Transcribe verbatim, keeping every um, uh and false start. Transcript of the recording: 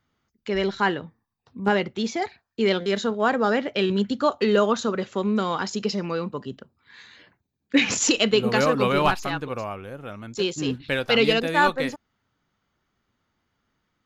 que del Halo va a haber teaser y del Gears of War va a haber el mítico logo sobre fondo, así que se mueve un poquito. Sí, en lo, caso veo, de lo veo bastante pues. probable, ¿eh? Realmente. Sí, sí. Pero, pero yo lo que estaba pensando... Que...